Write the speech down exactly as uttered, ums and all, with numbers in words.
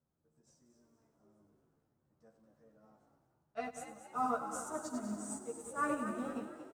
with this season. Um, it definitely paid off. Excellent. Oh, it was such an exciting game.